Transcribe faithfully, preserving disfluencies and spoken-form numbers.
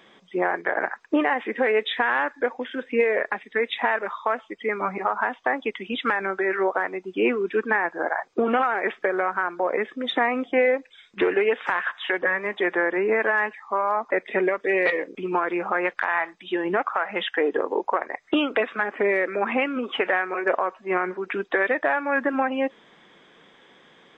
زیان دارن. این اسیدهای چرب به خصوصی اسیدهای چرب خاصی توی ماهی‌ها هستن که تو هیچ منابع روغن دیگه‌ای وجود ندارن. اونا اصطلاحاً باعث میشن که جلوی سخت شدن جداره رگ‌ها، ابتلا به بیماری‌های قلبی و اینا کاهش پیدا بکنه. این قسمت مهمی که در مورد آبزیان وجود داره در مورد ماهی